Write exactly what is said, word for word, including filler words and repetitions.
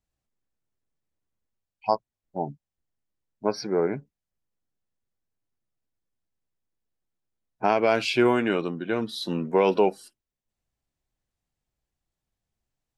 Hakon. Nasıl bir oyun? Ha ben şey oynuyordum biliyor musun? World of